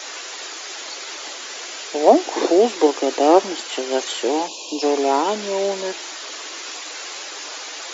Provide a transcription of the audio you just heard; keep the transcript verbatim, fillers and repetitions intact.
Вонг Фу с благодарностью за все. Джулиани умер.